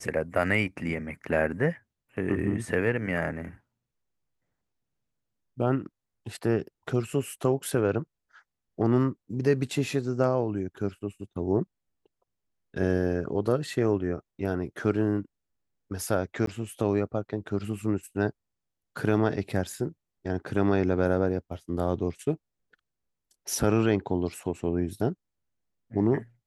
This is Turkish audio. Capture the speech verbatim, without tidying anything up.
Mesela dana etli yemeklerde Hı e, hı. severim yani. Ben işte kör soslu tavuk severim. Onun bir de bir çeşidi daha oluyor kör soslu tavuğun. Ee, o da şey oluyor. Yani körinin mesela kör soslu tavuğu yaparken kör sosun üstüne krema ekersin. Yani krema ile beraber yaparsın daha doğrusu. Sarı renk olur sos o yüzden. Hı Bunu hı.